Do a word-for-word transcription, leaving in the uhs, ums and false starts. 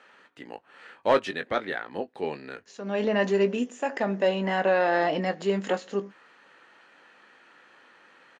Oggi ne parliamo con Sono Elena Gerebizza, campaigner eh, energia e infrastrutture